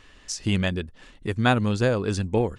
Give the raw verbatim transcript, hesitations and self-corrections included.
He amended, "If mademoiselle isn't bored."